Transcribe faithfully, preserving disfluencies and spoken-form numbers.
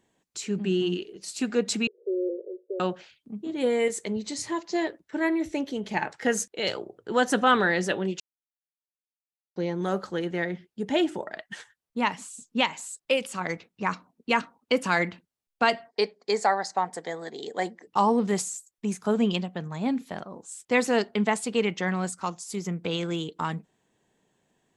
to be, mm-hmm. it's too good to be true. So it is. And you just have to put on your thinking cap, because what's a bummer is that when you and locally there, you pay for it. Yes. Yes. It's hard. Yeah. Yeah. It's hard, but it is our responsibility. Like all of this, these clothing end up in landfills. There's an investigative journalist called Susan Bailey on